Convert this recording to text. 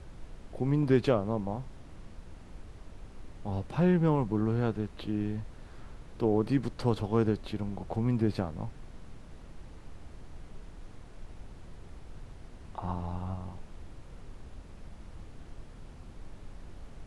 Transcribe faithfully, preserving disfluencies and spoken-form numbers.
고민되지 않아 막? 아 파일명을 뭘로 해야 될지 또 어디부터 적어야 될지 이런 거 고민되지 않아? 아